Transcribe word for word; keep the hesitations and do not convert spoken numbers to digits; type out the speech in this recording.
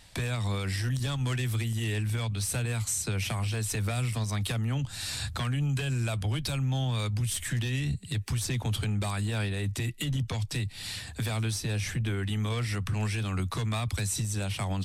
Père Julien Molévrier, éleveur de Salers, chargeait ses vaches dans un camion quand l'une d'elles l'a brutalement bousculé et poussé contre une barrière. Il a été héliporté vers le C H U de Limoges, plongé dans le coma, précise la Charente.